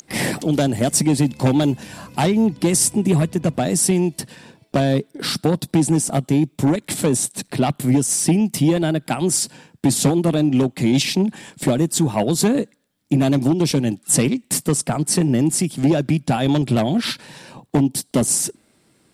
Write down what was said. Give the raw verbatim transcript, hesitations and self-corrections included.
und ein herzliches Willkommen allen Gästen, die heute dabei sind bei Sportbusiness Punkt at Breakfast Club. Wir sind hier in einer ganz besonderen Location für alle zu Hause in einem wunderschönen Zelt. Das Ganze nennt sich V I P Diamond Lounge und das